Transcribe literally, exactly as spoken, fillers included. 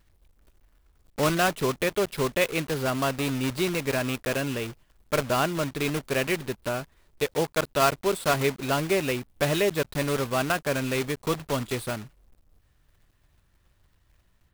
ਉਨ੍ਹਾਂ ਛੋਟੇ ਤੋਂ ਛੋਟੇ ਇੰਤਜ਼ਾਮਾਂ ਦੀ ਨਿਜੀ ਨਿਗਰਾਨੀ ਕਰਨ ਲਈ ਪ੍ਰਧਾਨ ਮੰਤਰੀ ਨੂੰ ਕ੍ਰੈਡਿਟ ਦਿੱਤਾ ਤੇ ਉਹ ਕਰਤਾਰਪੁਰ ਸਾਹਿਬ ਲਾਂਘੇ ਲਈ ਪਹਿਲੇ ਜਥੇ ਨੂੰ ਰਵਾਨਾ ਕਰਨ ਲਈ ਵੀ ਖੁਦ ਪਹੁੰਚੇ ਸਨ।